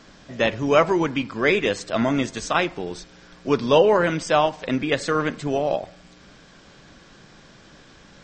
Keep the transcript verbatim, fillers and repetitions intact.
that whoever would be greatest among his disciples would lower himself and be a servant to all.